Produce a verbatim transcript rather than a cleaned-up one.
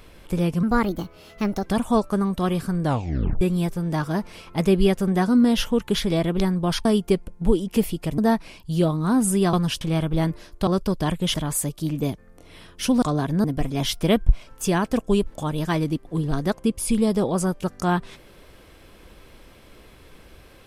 теләгем бар иде һәм татар халкының тарихында, дөньятындагы, әдәбиятындагы мәшһүр кешеләре белән башка итеп бу ике фикерне дә яңа зыяныш теләре белән талы татар кешерасы килде. Шул аларны берләштереп, театр куеп карыйк әле дип уйладык, дип сөйләде Азатлыкка.